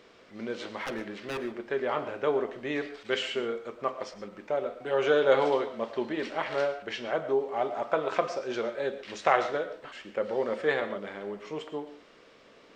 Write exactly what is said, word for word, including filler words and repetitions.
من الناتج المحلي الإجمالي، وبالتالي عندها دور كبير باش تنقص من البطالة. بعجالة هو مطلوبين احنا باش نعدوا على الأقل خمسة إجراءات مستعجلة باش يتابعونا فيها معناها وين باش نوصلوا.